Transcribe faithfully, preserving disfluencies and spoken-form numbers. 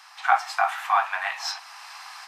Practice that for five minutes.